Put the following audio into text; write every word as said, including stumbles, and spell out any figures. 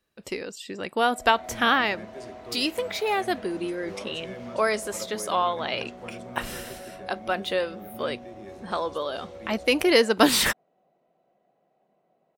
too. She's like, well, it's about time. Do you think she has a booty routine? Or is this just all, like, a bunch of, like, hullabaloo? I think it is a bunch of